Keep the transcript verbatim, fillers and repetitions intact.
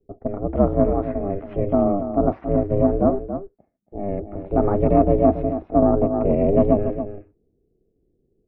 Lo que nosotros vemos en el cielo todas las estrellas brillando, eh, pues la mayoría de ellas es probable que hayan